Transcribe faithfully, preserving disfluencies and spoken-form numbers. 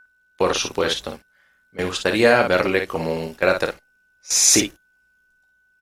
Por supuesto, me gustaría verle como un cráter. Sí.